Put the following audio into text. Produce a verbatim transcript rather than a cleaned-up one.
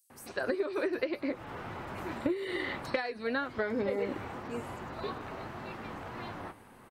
Selling over there. Guys, we're not from here.